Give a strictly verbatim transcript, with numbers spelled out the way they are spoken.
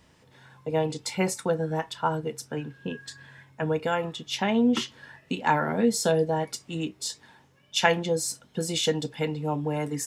We're going to test whether that target's been hit, and we're going to change the arrow so that it changes position depending on where this